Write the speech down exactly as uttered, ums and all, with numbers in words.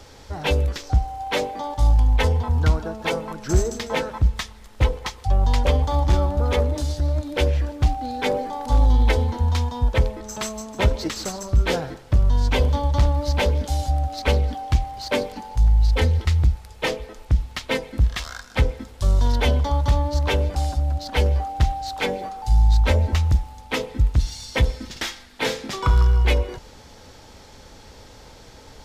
Know that I'm a dreadlock. Your mommy say you shouldn't deal with me, but it's alright.